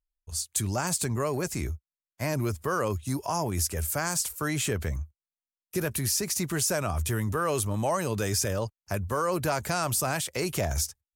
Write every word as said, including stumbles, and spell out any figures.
to last and grow with you. And with Burrow, you always get fast, free shipping. Get up to sixty percent off during Burrow's Memorial Day sale at burrow.com slash ACAST.